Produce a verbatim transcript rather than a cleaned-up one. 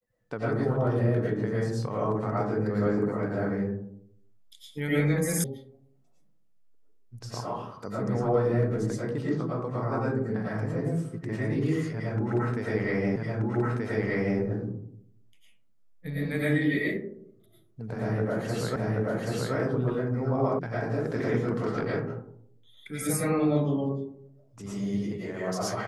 تمام، هو اللي هي باتجاه الصغار في عدد الجوائز المكتبية. يونسكو. صح. طب مين هو اللي بيسجل أكبر عدد من الأهداف في تاريخ البرتغال؟ البرتغال. النادي الإيه؟ ده هيبقى آخر سؤال، ده هيبقى آخر سؤال. بيقول لك مين هو أكبر أهداف في تاريخ البرتغال؟ كريستيانو رونالدو برضه. دي إجابة صحيحة.